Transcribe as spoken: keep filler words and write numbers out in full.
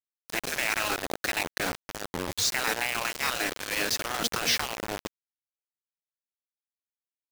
Terveellä kenenkään kuuluu. Siellä ei ole jälleenmyyjä, siellä on ainoastaan showroom.